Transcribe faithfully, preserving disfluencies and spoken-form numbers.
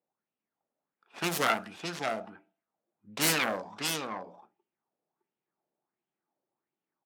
Faisable, faisable. Deal, deal.